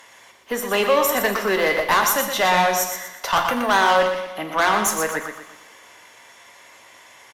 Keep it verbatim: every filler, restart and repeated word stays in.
His labels have included Acid Jazz, Talkin' Loud, and Brownswood.